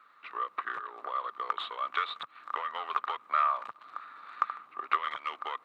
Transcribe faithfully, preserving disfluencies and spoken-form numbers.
were up here a while ago, so I'm just going over the book now. We're doing a new book.